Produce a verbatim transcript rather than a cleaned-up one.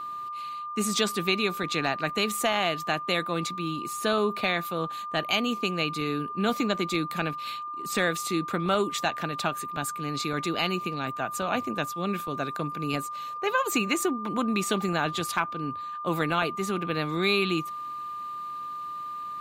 this is just a video for Gillette. Like, they've said that they're going to be so careful that anything they do, nothing that they do kind of serves to promote that kind of toxic masculinity or do anything like that. So I think that's wonderful that a company has, they've obviously, this wouldn't be something that would just happen overnight. This would have been a really